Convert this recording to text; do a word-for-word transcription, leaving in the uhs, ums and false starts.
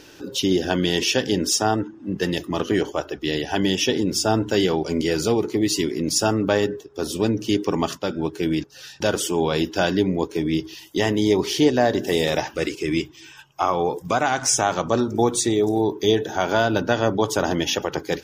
چې همیشه انسان د نیکمرغیو خواته بیایي، همیشه انسان ته یو انګیزه ورکوي چې یو انسان باید په ژوند کې پرمختګ وکوي، درس ووایي، تعلیم وکوي، یعنی یو ښې لارې ته یې رهبري کوي. او برعکس هغه بل بوج چې یو ایډ هغه له دغه بوج سره همیشه په ټکر